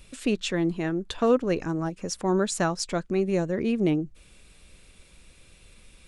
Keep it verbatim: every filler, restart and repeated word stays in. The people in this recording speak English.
A feature in him, totally unlike his former self, struck me the other evening.